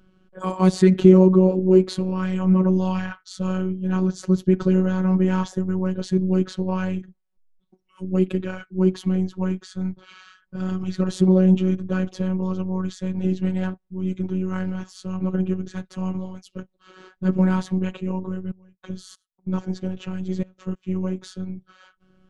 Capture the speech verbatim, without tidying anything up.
I think he all got weeks away. I'm not a liar. So, you know, let's let's be clear about it. I'll be asked every week. I said weeks away a week ago. Weeks means weeks. And um, he's got a similar injury to Dave Turnbull, as I've already said, and he's been out. Well, you can do your own maths, so I'm not going to give exact timelines, but no point asking Becky Olga every week because nothing's going to change. He's out for a few weeks, and